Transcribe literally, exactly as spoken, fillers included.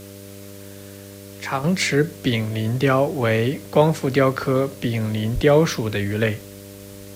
长齿柄鳞鲷为光腹鲷科柄鳞鲷属的鱼类。